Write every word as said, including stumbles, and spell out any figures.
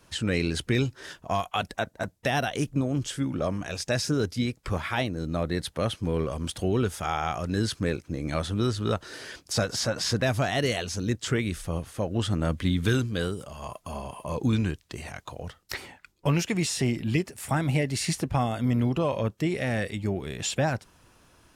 nationale spil, og, og, og, og der er der ikke nogen tvivl om, altså der sidder de ikke på hegnet, når det er et spørgsmål om strålefare og nedsmeltning og så videre, så videre. Så, så, så derfor er det altså lidt tricky for, for russerne at blive ved med at, at, at udnytte det her kort. Og nu skal vi se lidt frem her de sidste par minutter, og det er jo svært